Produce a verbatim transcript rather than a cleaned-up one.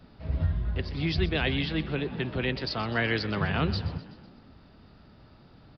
It's usually been, I've usually put it, been put into songwriters in the round.